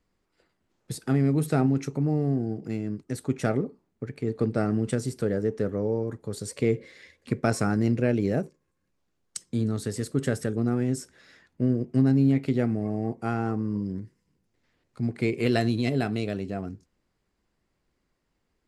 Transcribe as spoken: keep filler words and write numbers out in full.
Pues a mí me gustaba mucho como em, escucharlo, porque contaban muchas historias de terror, cosas que, que pasaban en realidad. Y no sé si escuchaste alguna vez un- una niña que llamó a, mm, como que eh, la niña de la Mega le llaman.